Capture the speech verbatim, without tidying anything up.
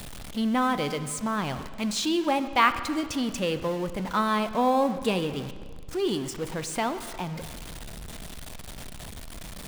He nodded and smiled, and she went back to the tea table with an eye all gaiety, pleased with herself and